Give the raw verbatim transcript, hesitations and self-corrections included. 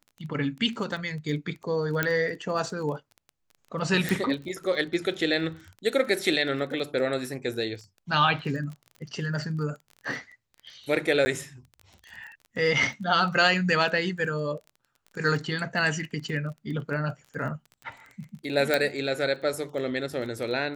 y por el pisco también, que el pisco igual es hecho a base de uva. ¿Conoces el pisco? El pisco, el pisco chileno. Yo creo que es chileno, no que los peruanos dicen que es de ellos. No, es chileno. Es chileno sin duda. ¿Por qué lo dicen? Eh, no, en verdad hay un debate ahí, pero, pero los chilenos están a decir que es chileno y los peruanos que es peruano. ¿Y las, are- y las arepas son colombianas o venezolanas